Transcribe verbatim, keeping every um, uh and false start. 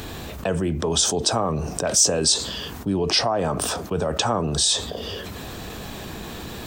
every boastful tongue that says, "We will triumph with our tongues."